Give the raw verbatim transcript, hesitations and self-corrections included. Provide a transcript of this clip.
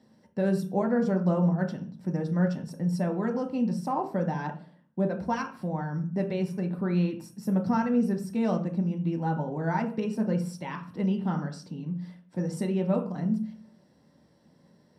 those orders are low margin for those merchants. And so we're looking to solve for that with a platform that basically creates some economies of scale at the community level, where I've basically staffed an e-commerce team for the city of Oakland